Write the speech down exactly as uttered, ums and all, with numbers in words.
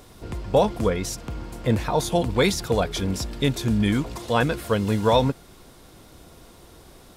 bulk waste, and household waste collections into new climate-friendly raw materials.